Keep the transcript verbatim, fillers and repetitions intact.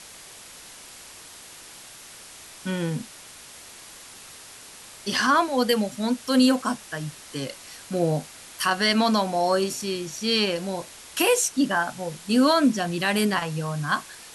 うん。いや、もうでも本当に良かった行って。もう食べ物も美味しいし、もう景色がもう日本じゃ見られないような、